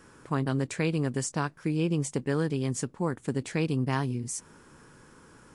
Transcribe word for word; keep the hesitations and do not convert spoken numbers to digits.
point on the trading of the stock, creating stability and support for the trading values.